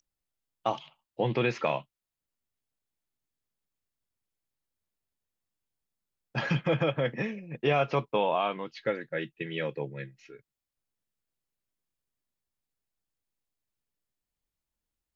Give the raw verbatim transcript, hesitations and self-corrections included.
あ、本当ですか？いや、ちょっと、あの、近々行ってみようと思います。